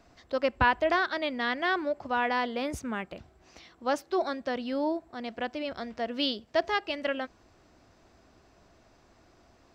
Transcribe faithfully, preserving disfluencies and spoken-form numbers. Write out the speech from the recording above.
તો કે પાતળા અને નાના મુખવાળા લેન્સ માટે વસ્તુ અંતર યુ અને પ્રતિબિંબ અંતર વી તથા કેન્દ્ર